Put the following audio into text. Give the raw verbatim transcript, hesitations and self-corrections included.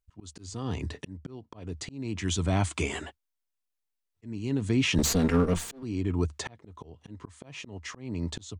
was designed and built by the teenagers of Afghan. In the Innovation Center affiliated with technical and professional training to support